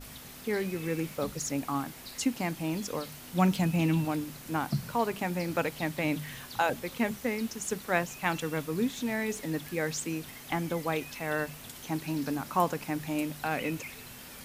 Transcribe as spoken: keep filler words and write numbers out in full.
Here you're really focusing on two campaigns, or one campaign and one not called a campaign, but a campaign. Uh, the campaign to suppress counter-revolutionaries in the P R C and the White Terror campaign, but not called a campaign, uh, in